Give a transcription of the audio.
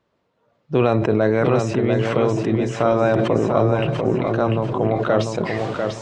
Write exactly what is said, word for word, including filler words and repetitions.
Durante la Guerra Civil fue utilizada por el bando republicano como cárcel.